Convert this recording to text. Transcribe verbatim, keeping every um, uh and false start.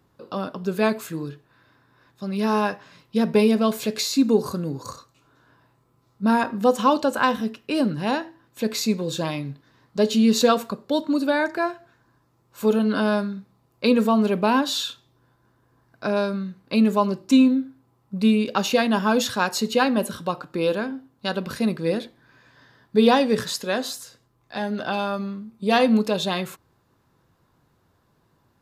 uh, op de werkvloer. Van ja, ja, ben je wel flexibel genoeg? Maar wat houdt dat eigenlijk in, hè? Flexibel zijn. Dat je jezelf kapot moet werken voor een um, een of andere baas. Um, een of ander team. Die als jij naar huis gaat, zit jij met de gebakken peren. Ja, dan begin ik weer. Ben jij weer gestrest. En um, jij moet daar zijn voor.